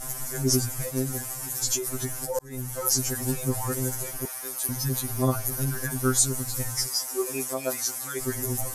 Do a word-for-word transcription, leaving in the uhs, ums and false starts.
It was independent, it's cheaper to chlorine concentrated in ordinary liquid than to live under adverse circumstances. Many bodies of great